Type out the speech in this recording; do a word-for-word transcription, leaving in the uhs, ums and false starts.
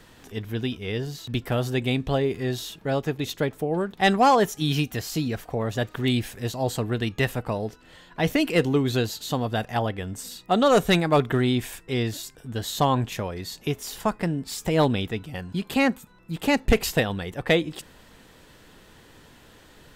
It really is, because the gameplay is relatively straightforward. And while it's easy to see, of course, that Grief is also really difficult, I think it loses some of that elegance. Another thing about Grief is the song choice. It's fucking Stalemate again. You can't, you can't pick Stalemate, okay?